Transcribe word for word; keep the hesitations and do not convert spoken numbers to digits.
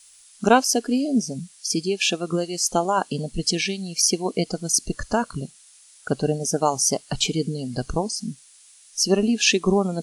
Граф Сакриензен, сидевший во главе стола и на протяжении всего этого спектакля, который назывался очередным допросом, сверливший Грона